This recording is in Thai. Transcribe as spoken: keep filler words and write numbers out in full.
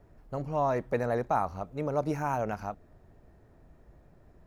น้องพลอยเป็นอะไรหรือเปล่าครับนี่มันรอบที่ห้าแล้วนะครับ